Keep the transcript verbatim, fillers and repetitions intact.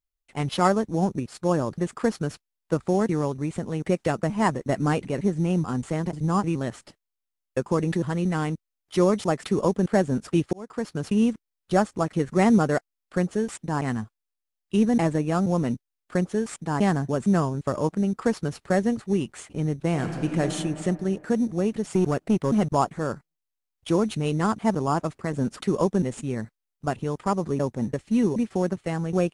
And Charlotte won't be spoiled this Christmas. The four-year-old recently picked up a habit that might get his name on Santa's naughty list. According to Honey nine, George likes to open presents before Christmas Eve, just like his grandmother, Princess Diana. Even as a young woman, Princess Diana was known for opening Christmas presents weeks in advance because she simply couldn't wait to see what people had bought her. George may not have a lot of presents to open this year, but he'll probably open a few before the family wake.